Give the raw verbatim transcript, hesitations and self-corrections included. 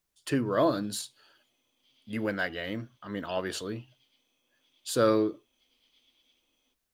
two runs, you win that game. I mean, obviously. So